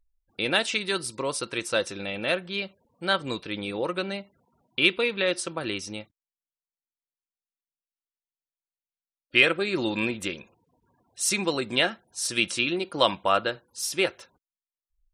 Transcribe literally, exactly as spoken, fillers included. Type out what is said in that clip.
Иначе идет сброс отрицательной энергии на внутренние органы и появляются болезни. Первый лунный день. Символы дня – светильник, лампада, свет.